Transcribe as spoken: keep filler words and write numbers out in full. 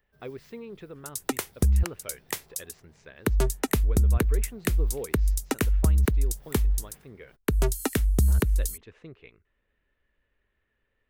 I was singing to the mouthpiece of a telephone, Mister Edison says, when the vibrations of the voice sent the fine steel point into my finger. That set me to thinking.